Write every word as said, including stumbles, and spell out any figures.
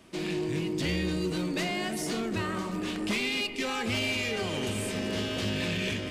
And do the mess around, kick your heels.